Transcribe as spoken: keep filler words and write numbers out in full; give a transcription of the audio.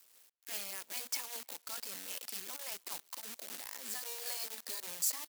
Về bên trong của cơ thể mẹ thì lúc này tử cung cũng đã dâng lên gần sát